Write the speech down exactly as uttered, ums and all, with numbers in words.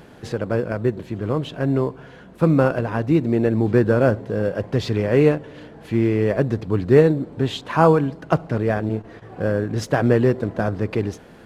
سير عبيد في بلومش أنه فما العديد من المبادرات التشريعية في عدة بلدان باش تحاول تأثر يعني الاستعمالات نتاع الذكاء الاصطناعي.